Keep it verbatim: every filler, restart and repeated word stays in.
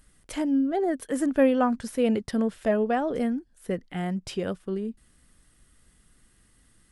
Ten minutes isn't very long to say an eternal farewell in, said Anne tearfully.